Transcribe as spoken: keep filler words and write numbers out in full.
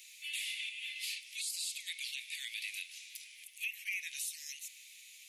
What's the story behind Paramedina? We created a song